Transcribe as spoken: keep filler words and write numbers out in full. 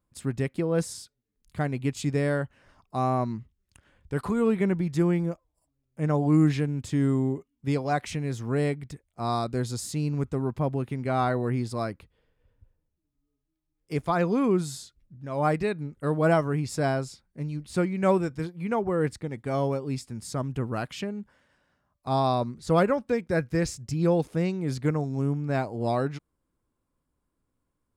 It's ridiculous. Kind of gets you there. Um, they're clearly going to be doing an allusion to the election is rigged. Uh, there's a scene with the Republican guy where he's like, if I lose, no, I didn't, or whatever he says. And you, so you know that the, you know where it's going to go, at least in some direction. Um, so I don't think that this deal thing is going to loom that large.